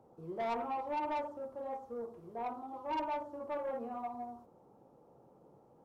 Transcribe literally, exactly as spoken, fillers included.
Il a mangé la soupe, la soupe, il a mangé la soupe aux oignons.